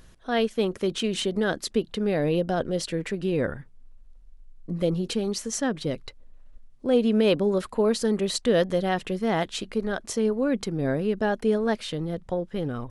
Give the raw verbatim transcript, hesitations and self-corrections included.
I think that you should not speak to Mary about Mister Tregear." Then he changed the subject. Lady Mabel, of course, understood that after that she could not say a word to Mary about the election at Polpenno.